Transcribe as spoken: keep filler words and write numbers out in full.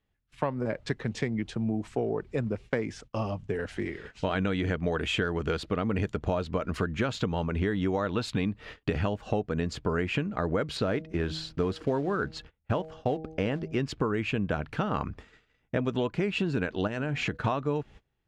from that to continue to move forward in the face of their fears. Well, I know you have more to share with us, but I'm going to hit the pause button for just a moment here. You are listening to Health, Hope, and Inspiration. Our website is those four words, health hope and inspiration dot com. And with locations in Atlanta, Chicago,